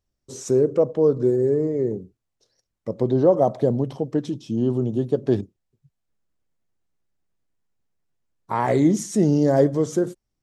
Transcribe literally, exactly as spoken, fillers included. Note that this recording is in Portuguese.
você para poder para poder jogar, porque é muito competitivo, ninguém quer perder. Aí sim, aí você